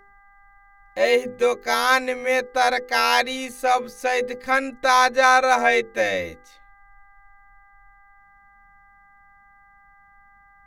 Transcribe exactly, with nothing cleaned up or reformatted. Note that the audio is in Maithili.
एहि दोकान में तरकारी सब सदिखन ताजा रहैत अछि।